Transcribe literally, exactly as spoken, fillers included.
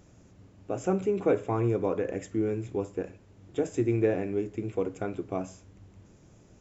but something quite funny about that experience was that just sitting there and waiting for the time to pass